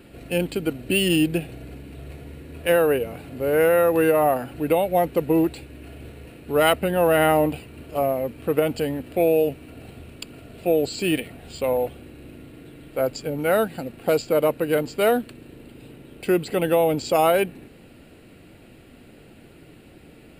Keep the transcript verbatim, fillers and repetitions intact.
into the bead area. There we are. We don't want the boot wrapping around, uh, preventing full, full seating. So that's in there. Kind of press that up against there. Tube's going to go inside.